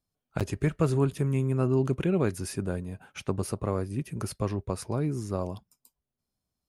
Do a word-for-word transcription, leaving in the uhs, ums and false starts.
А теперь позвольте мне ненадолго прервать заседание, чтобы сопроводить госпожу посла из зала.